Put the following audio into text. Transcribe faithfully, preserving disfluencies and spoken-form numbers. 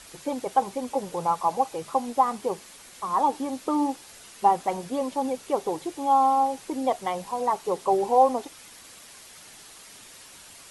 trên cái tầng trên cùng của nó có một cái không gian kiểu khá là riêng tư và dành riêng cho những kiểu tổ chức uh, sinh nhật này hay là kiểu cầu hôn. Nói